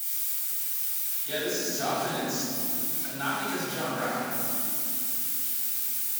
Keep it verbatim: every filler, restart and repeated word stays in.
Yeah, this is tough, and it's not because of John Brown.